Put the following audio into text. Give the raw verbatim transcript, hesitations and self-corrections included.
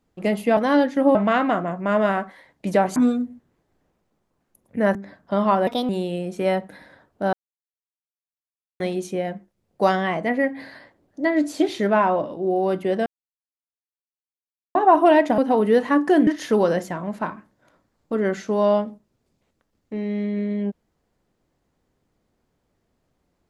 应该需要。那了之后，妈妈嘛，妈妈比较小，嗯，那很好的给你一些的一些关爱，但是但是其实吧，我我我觉得爸爸后来找他，我觉得他更支持我的想法，或者说，嗯。